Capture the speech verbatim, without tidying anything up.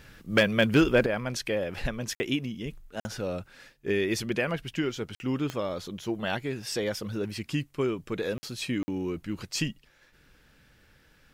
man, man ved, hvad det er, man skal, hvad man skal ind i, ikke? Altså, øh, S M V Danmarks bestyrelse er besluttet for sådan to mærkesager, som hedder, at vi skal kigge på, på det administrative byråkrati.